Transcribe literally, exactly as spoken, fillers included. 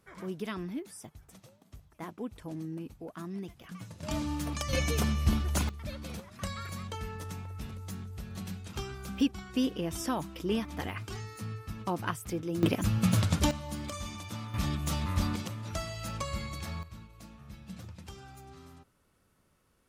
Och i grannhuset, där bor Tommy och Annika. Pippi är sakletare av Astrid Lindgren.